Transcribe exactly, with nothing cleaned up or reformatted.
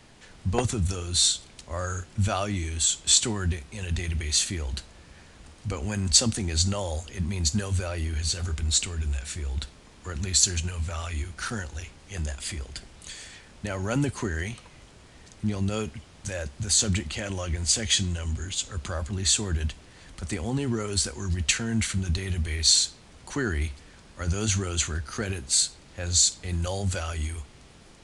Both of those are values stored in a database field. But when something is null, it means no value has ever been stored in that field, or at least there's no value currently in that field. Now run the query, and you'll note that the subject catalog and section numbers are properly sorted, but the only rows that were returned from the database query are those rows where credits has a null value